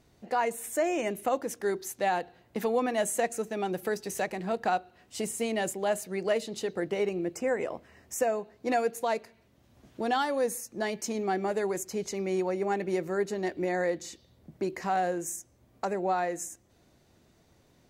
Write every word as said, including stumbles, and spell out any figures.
Guys say in focus groups that if a woman has sex with them on the first or second hookup, she's seen as less relationship or dating material. So, you know, it's like when I was nineteen, my mother was teaching me, well, you want to be a virgin at marriage because otherwise